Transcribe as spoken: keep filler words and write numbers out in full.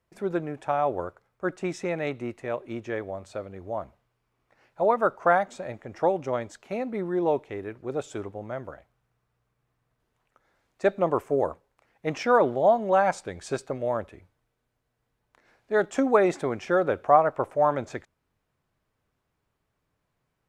through the new tile work per T C N A detail E J one seventy-one. However, cracks and control joints can be relocated with a suitable membrane. Tip number four, ensure a long-lasting system warranty. There are two ways to ensure that product performance